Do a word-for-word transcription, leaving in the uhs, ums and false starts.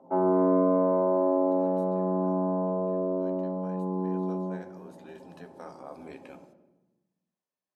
Trotzdem haben die heute meist mehrere auslösende Parameter.